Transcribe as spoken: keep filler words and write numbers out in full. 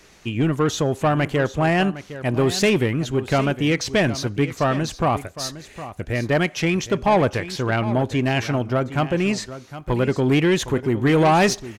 universal pharmacare plan, and those savings would come at the expense of Big Pharma's profits. The pandemic changed the politics around multinational drug companies. Political leaders quickly realized